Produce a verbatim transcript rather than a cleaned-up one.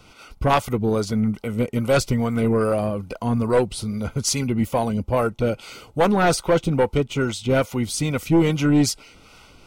profitable as in investing when they were uh, on the ropes and it seemed to be falling apart. Uh, one last question about pitchers, Jeff. We've seen a few injuries.